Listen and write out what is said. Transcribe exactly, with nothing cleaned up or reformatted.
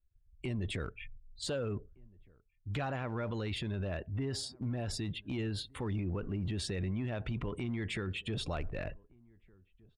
in the church. So, got to have revelation of that. This message is for you, what Lee just said, and you have people in your church just like that.